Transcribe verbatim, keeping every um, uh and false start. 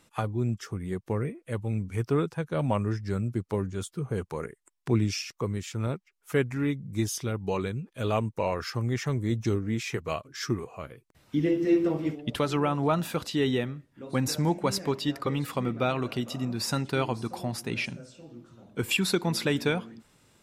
আগুন ছড়িয়ে পড়ে এবং ভেতরে থাকা মানুষজন বিপর্যস্ত হয়ে পড়ে। পুলিশ কমিশনার ফ্রেডরিক গিসলার বলেন, অ্যালার্ম পাওয়ার সঙ্গে সঙ্গেই জরুরি সেবা শুরু হয়। It was around one thirty a m when smoke was spotted coming from a bar located in the center of the Cran station. A few seconds later,